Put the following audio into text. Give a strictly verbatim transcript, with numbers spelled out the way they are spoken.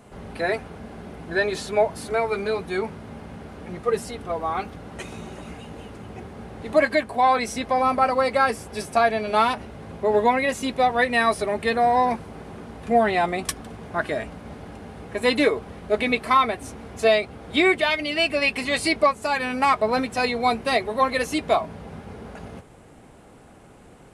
Okay? And then you smell, smell the mildew, and you put a seatbelt on. You put a good quality seatbelt on, by the way, guys, just tied in a knot. But we're going to get a seatbelt right now, so don't get all horny on me. Okay. Because they do. They'll give me comments saying, you're driving illegally because your seatbelt's tied in a knot. But let me tell you one thing. We're going to get a seatbelt.